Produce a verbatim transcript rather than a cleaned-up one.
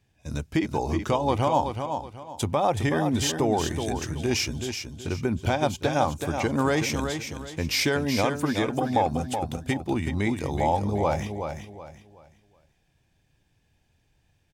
and the people who call it home. It's about hearing the stories and traditions that have been passed down for generations and sharing unforgettable moments with the people you meet along the way.